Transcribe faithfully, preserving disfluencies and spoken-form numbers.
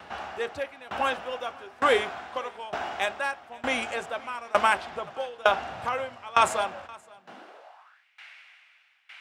They've taken their points build up to three, Kotoko, and that for me is the man of the match, the bowler, Karim Alassane.